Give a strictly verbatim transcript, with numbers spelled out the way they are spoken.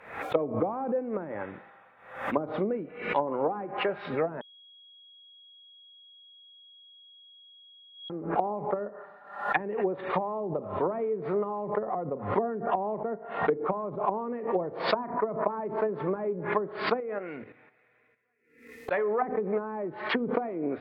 So God and man must meet on righteous ground. An altar, and it was called the brazen altar or the burnt altar because on it were sacrifices made for sin. They recognized two things.